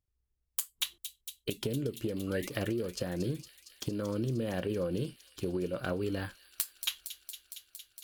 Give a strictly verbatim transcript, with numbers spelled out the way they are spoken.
I kin lupiem ngwec aryo cani kinongo ni me aryo ni kiwilo awila.